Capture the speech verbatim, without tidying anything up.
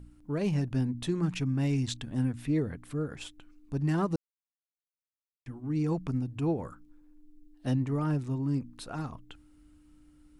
Ray had been too much amazed to interfere at first, but now that to reopen the door and drive the lynx out.